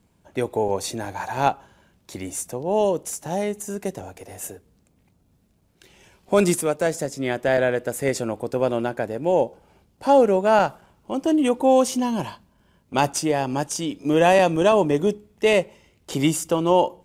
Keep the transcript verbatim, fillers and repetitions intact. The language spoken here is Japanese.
旅行をしながらキリストを伝え続けたわけです。本日私たちに与えられた聖書の言葉の中でも、パウロが本当に旅行をしながら町や町、村や村を巡ってキリストの